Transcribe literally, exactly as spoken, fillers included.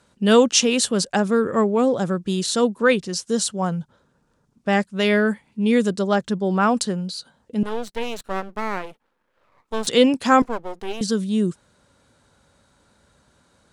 No chase was ever or will ever be so great as this one. Back there, near the Delectable Mountains, in those days gone by, those incomparable days of youth.